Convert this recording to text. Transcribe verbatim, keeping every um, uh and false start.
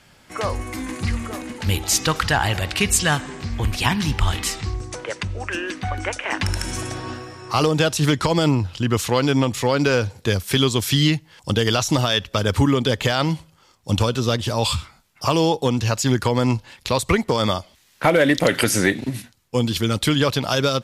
Go. Go. Mit Doktor Albert Kitzler und Jan Liebold. Der Pudel und der Kern. Hallo und herzlich willkommen, liebe Freundinnen und Freunde der Philosophie und der Gelassenheit bei der Pudel und der Kern. Und heute sage ich auch Hallo und herzlich willkommen, Klaus Brinkbäumer. Hallo Herr Liebold, grüße Sie. Und ich will natürlich auch den Albert